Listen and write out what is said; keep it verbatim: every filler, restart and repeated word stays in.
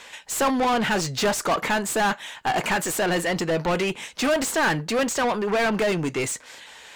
Someone has just got cancer. Uh, a cancer cell has entered their body. Do you understand? Do you understand what, where I'm going with this?